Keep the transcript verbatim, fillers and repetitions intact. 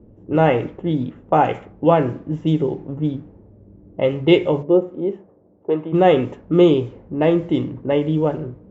nine three five one zero V and date of birth is twenty-ninth May nineteen ninety-one.